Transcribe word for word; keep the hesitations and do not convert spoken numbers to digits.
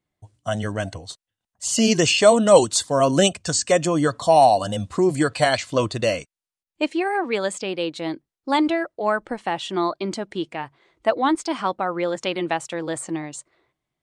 on your rentals. See the show notes for a link to schedule your call and improve your cash flow today. If you're a real estate agent, lender, or professional in Topeka that wants to help our real estate investor listeners,